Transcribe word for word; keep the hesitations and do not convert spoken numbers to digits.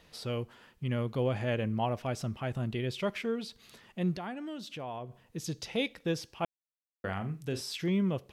So, you know, go ahead and modify some Python data structures. And Dynamo's job is to take this Python program, this stream of